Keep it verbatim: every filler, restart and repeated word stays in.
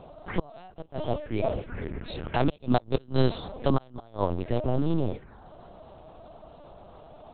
I make my business to mind my own. You take my meaning?